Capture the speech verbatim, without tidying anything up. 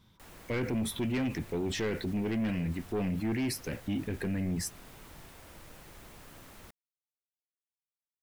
Поэтому студенты получают одновременно диплом юриста и экономиста.